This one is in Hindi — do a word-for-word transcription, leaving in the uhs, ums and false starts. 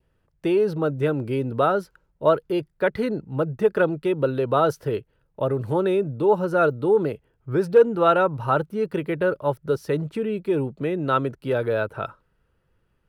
तेज मध्यम गेंदबाज और एक कठिन मध्य क्रम के बल्लेबाज थे और उन्होंने दो हजार दो में विज़डन द्वारा भारतीय क्रिकेटर ऑफ़ द सेंचुरी के रूप में नामित किया गया था।